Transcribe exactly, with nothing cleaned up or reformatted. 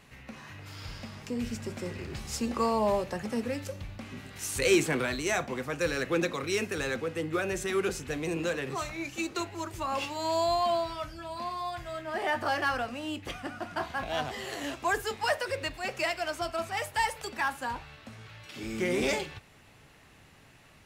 ¿Qué dijiste? ¿Cinco tarjetas de crédito? Seis, en realidad, porque falta la de la cuenta corriente, la de la cuenta en yuanes, euros y también en dólares. Ay, hijito, por favor. No, no, no, era toda una bromita. Por supuesto que te puedes quedar con nosotros. Esta es tu casa. ¿Qué? ¿Qué?